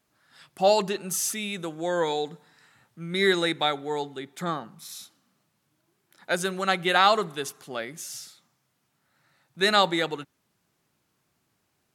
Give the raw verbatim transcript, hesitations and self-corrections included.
Paul didn't see the world merely by worldly terms. As in, when I get out of this place, then I'll be able to